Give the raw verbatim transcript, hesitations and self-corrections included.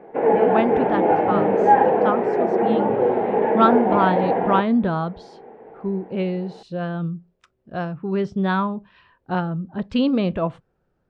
They went to that class. The class was being run by Brian Dobbs, who is um, uh, who is now um, a teammate of